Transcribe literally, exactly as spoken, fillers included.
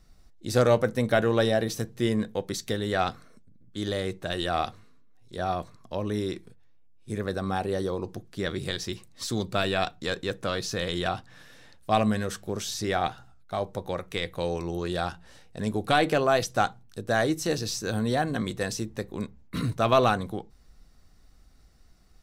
Iso-Robertin kadulla järjestettiin opiskelijabileitä ja, ja oli hirveitä määriä joulupukkia vihelsi suuntaan ja, ja, ja toiseen ja valmennuskurssia kauppakorkeakouluun ja, ja niin kuin kaikenlaista. Ja tämä itse asiassa on jännä, miten sitten kun tavallaan niin kuin